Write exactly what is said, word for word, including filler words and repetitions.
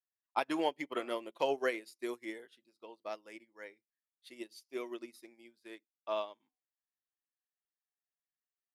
I do want people to know Nicole Ray is still here. She just goes by Lady Ray. She is still releasing music. Um,